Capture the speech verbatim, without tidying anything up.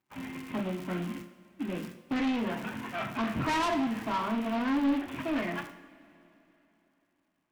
coming from me. But anyway, I'm proud of you, Father, and I don't care.